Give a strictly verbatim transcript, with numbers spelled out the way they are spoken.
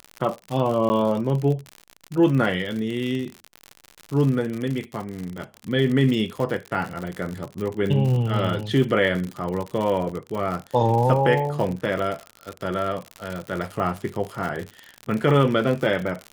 ครับเอ่อโน้ตบุ๊กรุ่นไหนอันนี้รุ่นนั้นไม่มีความแบบไม่ไม่มีข้อแตกต่างอะไรกันครับยกเว้นอืเอ่อชื่อมแบรนด์เขาแล้วก็แบบว่าอ๋อสเปคของแต่ละแต่ละเอ่อแต่ละคลาสที่เขาขายมันก็เริ่มมาตั้งแต่แบบ